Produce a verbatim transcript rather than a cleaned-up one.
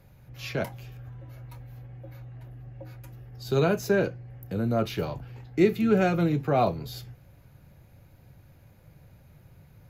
check. So that's it in a nutshell. If you have any problems,